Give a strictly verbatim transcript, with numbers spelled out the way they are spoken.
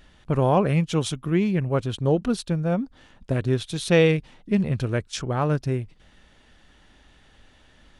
But all angels agree in what is noblest in them, that is to say, in intellectuality.